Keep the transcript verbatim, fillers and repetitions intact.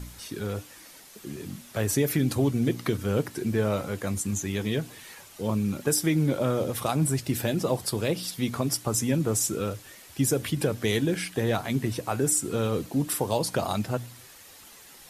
äh, bei sehr vielen Toten mitgewirkt in der äh, ganzen Serie. Und deswegen äh, fragen sich die Fans auch zu Recht, wie konnte es passieren, dass äh, dieser Peter Baelish, der ja eigentlich alles äh, gut vorausgeahnt hat,